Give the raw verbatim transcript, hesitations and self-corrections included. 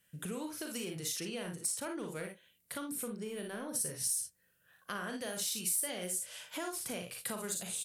growth of the industry and its turnover come from their analysis. And as she says, health tech covers a